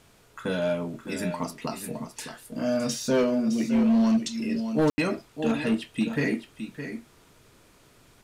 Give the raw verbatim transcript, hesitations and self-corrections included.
uh, isn't cross-platform. Uh, so what you want is audio.hpp.